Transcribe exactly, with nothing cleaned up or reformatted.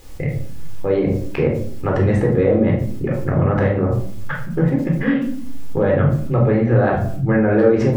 eh, oye, ¿qué? ¿No tienes T P M? Yo, no, no tengo. Bueno, no puede instalar. Bueno, le voy